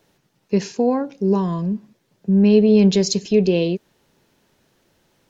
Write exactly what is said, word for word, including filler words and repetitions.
Before long, maybe in just a few days,